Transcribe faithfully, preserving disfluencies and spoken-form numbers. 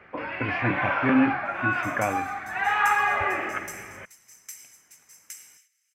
Presentaciones musicales.